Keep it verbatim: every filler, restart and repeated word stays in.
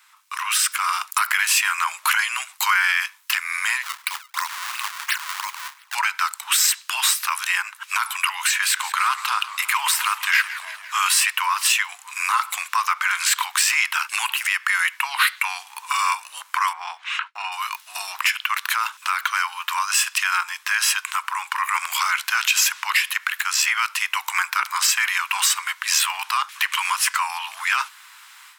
Ruská agresia na Ukrajinu, koja je temeljito poredak uspostavljen nakon drugog svjetskog rata i geostratešku e, situaciju nakon pada Berlinskog zida. Motiv je bio i to što e, upravo ovog četvrtka, dakle u dvadeset jedan i deset na prvom programu H R T-a će se početi prikazivati dokumentarna serija od osam epizoda Diplomatska oluja,